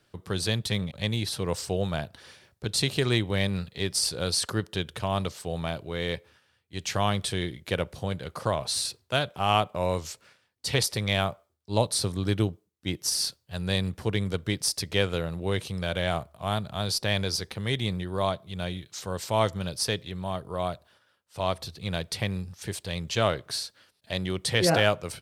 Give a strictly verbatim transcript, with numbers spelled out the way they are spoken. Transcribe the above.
presenting any sort of format, particularly when it's a scripted kind of format where you're trying to get a point across. That art of testing out lots of little bits and then putting the bits together and working that out. I understand as a comedian, you write, you know, for a five minute set, you might write five to, you know, ten, fifteen jokes, and you'll test yeah. out the